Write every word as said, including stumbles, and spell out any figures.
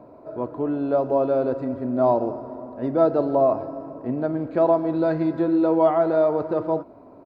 وكل ضلالة في النار. عباد الله، إن من كرم الله جل وعلا وتفضل